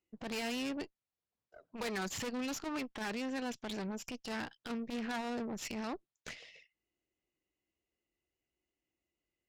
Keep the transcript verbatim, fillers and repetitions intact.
Podría ir, bueno, según los comentarios de las personas que ya han viajado demasiado,